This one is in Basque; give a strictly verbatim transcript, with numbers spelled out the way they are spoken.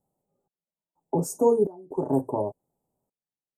Hosto iraunkorreko